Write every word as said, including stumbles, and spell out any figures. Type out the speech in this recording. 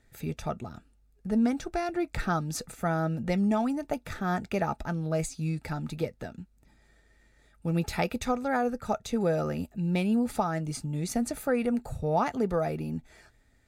for your toddler. The mental boundary comes from them knowing that they can't get up unless you come to get them. When we take a toddler out of the cot too early, many will find this new sense of freedom quite liberating,